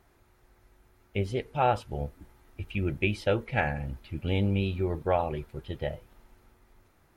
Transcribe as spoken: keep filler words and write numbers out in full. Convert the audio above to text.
Is it possible, if you would be so kind, to lend me your brolly for today?